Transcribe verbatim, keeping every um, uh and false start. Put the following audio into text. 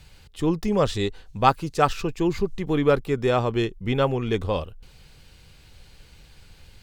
চলতি মাসে বাকি চারশো চৌষট্টি পরিবারকে দেয়া হবে বিনামূল্যে ঘর